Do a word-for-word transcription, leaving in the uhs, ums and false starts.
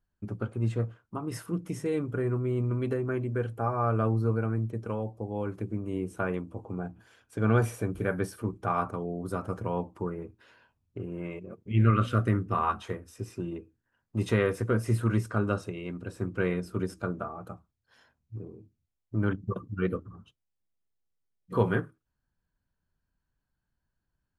Perché dice, ma mi sfrutti sempre, non mi, non mi dai mai libertà, la uso veramente troppo a volte, quindi sai un po' com'è. Secondo me si sentirebbe sfruttata o usata troppo e, e, e non lasciata in pace. Sì, sì. Dice, se- si surriscalda sempre, sempre surriscaldata. Eh, Non gli do non gli do pace. Come?